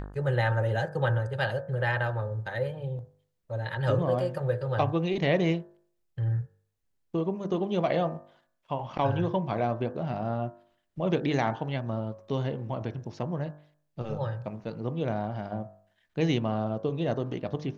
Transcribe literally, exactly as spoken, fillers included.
Kiểu mình làm là vì lợi ích của mình rồi chứ phải lợi ích người ta đâu mà mình phải gọi là ảnh Đúng hưởng tới rồi, cái công việc của mình. ông cứ nghĩ thế đi. Ừ. Tôi cũng tôi cũng như vậy không. Hầu, hầu như À, không phải là việc đó hả, mỗi việc đi làm không nha, mà tôi thấy mọi việc trong cuộc sống luôn đấy. đúng Ừ, rồi. cảm giác giống như là hả, cái gì mà tôi nghĩ là tôi bị cảm xúc chi